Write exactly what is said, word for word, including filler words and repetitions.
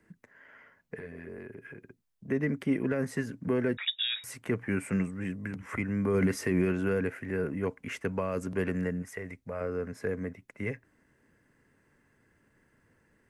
Ee, Dedim ki ulan siz böyle sik yapıyorsunuz. Biz, biz bu filmi böyle seviyoruz. Böyle film yok işte bazı bölümlerini sevdik bazılarını sevmedik diye.